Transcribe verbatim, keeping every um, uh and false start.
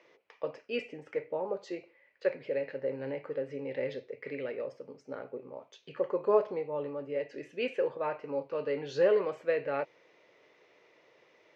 od istinske pomoći, čak bih rekla da im na nekoj razini režete krila i osobnu snagu i moć. I koliko god mi volimo djecu i svi se uhvatimo u to da im želimo sve dati,